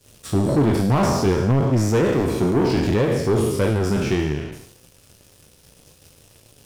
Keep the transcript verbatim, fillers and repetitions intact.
уходит в массы, но из-за этого все больше теряет свое социальное значение.